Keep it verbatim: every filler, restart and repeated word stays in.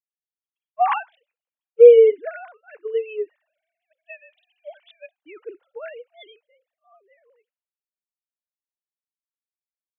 Please, I believe that it's fortunate you can play anything on there like